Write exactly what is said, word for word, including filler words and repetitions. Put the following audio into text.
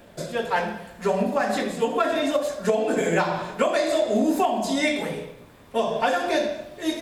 就谈融贯性，融贯性意思说融合啦，融合意思说无缝接轨哦，好像跟一